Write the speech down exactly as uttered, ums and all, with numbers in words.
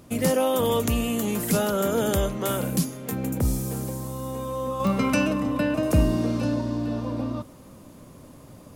دیده را میفهمد.